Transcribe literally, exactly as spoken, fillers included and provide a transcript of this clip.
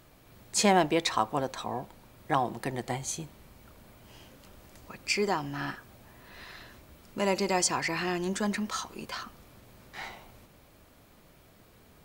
千万别吵过了头，让我们跟着担心。我知道，妈。为了这点小事，还让您专程跑一趟。